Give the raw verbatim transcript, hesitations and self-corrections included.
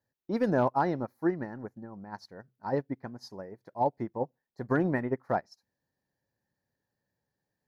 Even though I am a free man with no master, I have become a slave to all people to bring many to Christ.